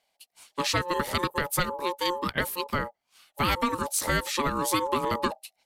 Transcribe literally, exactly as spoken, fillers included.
יושב במחנה פרצה הפליטים באפריקה, והיה בין רוצחיו של הרוזן ברנדוט.